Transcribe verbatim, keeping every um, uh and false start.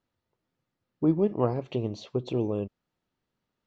We went rafting in Switzerland.